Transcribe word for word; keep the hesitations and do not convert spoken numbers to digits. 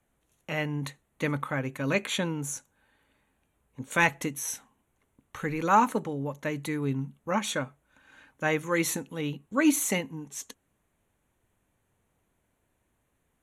and democratic elections. In fact, it's pretty laughable what they do in Russia. They've recently resentenced